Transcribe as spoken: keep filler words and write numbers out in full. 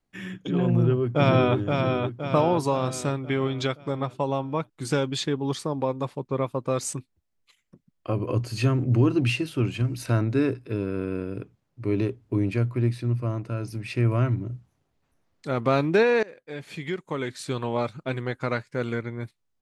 Onlara Ee, bakacağım ya. ee, Tamam, o zaman sen bir oyuncaklarına falan bak. Güzel bir şey bulursan bana da fotoğraf atarsın. Abi atacağım. Bu arada bir şey soracağım. Sende eee, böyle oyuncak koleksiyonu falan tarzı bir şey var mı? Ya bende e, figür koleksiyonu var anime karakterlerinin.